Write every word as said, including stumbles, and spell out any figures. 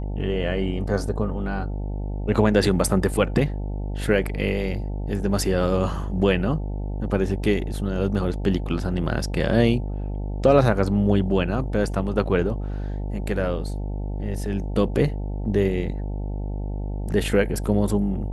Eh, ahí empezaste con una recomendación bastante fuerte. Shrek eh, es demasiado bueno. Me parece que es una de las mejores películas animadas que hay. Toda la saga es muy buena, pero estamos de acuerdo en que la dos es el tope de, de Shrek. Es como su